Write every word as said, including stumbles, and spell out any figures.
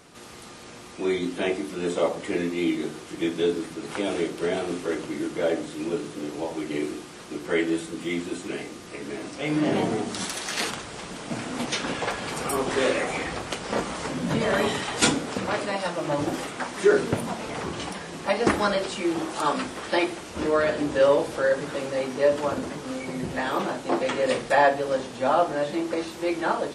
We thank you for this opportunity to, to do business with the County of Brown and pray for your guidance and wisdom in what we do. We pray this in Jesus' name. Amen. Amen. Okay. Jerry, why can I have a moment? Sure. I just wanted to um, thank Nora and Bill for everything they did when we were down. I think they did a fabulous job, and I think they should be acknowledged.